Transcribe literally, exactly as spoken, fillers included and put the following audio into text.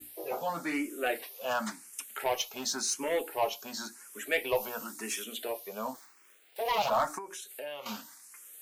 they're going to be like um, crotch pieces, small crotch pieces, which make lovely little dishes and stuff, you know. All that are, folks. Um,